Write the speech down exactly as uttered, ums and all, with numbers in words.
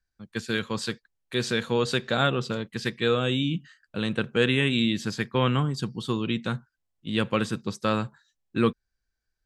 que se dejó sec- que se dejó secar, o sea, que se quedó ahí a la intemperie y se secó, ¿no? Y se puso durita y ya parece tostada. Lo